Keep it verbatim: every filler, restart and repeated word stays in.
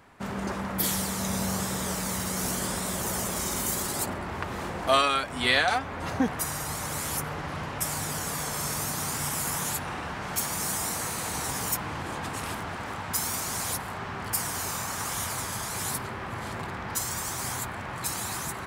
Uh, yeah?